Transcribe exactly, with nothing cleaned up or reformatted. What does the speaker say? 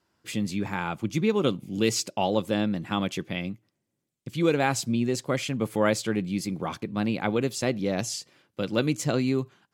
subscriptions you have, would you be able to list all of them and how much you're paying? If you would have asked me this question before I started using Rocket Money, I would have said yes. But let me tell you,